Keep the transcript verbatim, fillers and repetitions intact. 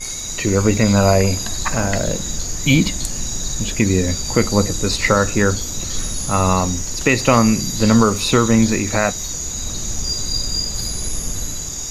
to everything that I uh, eat. I'll just give you a quick look at this chart here. Um, it's based on the number of servings that you've had